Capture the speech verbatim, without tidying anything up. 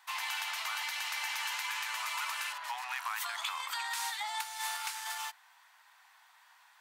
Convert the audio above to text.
Only by technology.